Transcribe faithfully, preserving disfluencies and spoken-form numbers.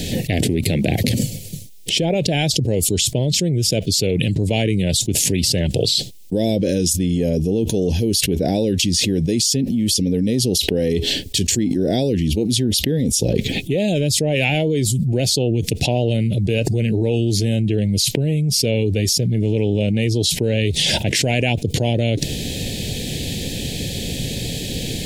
after we come back. Shout out to Astepro for sponsoring this episode and providing us with free samples. Rob, as the uh, the local host with allergies here, they sent you some of their nasal spray to treat your allergies. What was your experience like? Yeah, that's right. I always wrestle with the pollen a bit when it rolls in during the spring, so they sent me the little uh, nasal spray. I tried out the product.